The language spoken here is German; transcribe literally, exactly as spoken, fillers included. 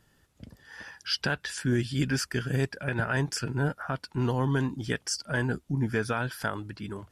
Statt für jedes Gerät eine einzelne hat Norman jetzt eine Universal-Fernbedienung.